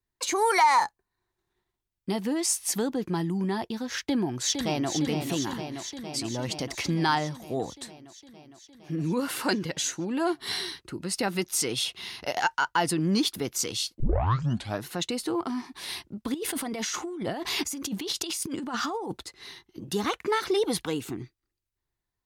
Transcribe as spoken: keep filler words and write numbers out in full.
Schule! Nervös zwirbelt Maluna ihre Stimmungssträhne um den Finger. Sie leuchtet knallrot. Nur von der Schule? Du bist ja witzig. Äh, also nicht witzig. Verstehst du? Briefe von der Schule sind die wichtigsten überhaupt. Direkt nach Liebesbriefen.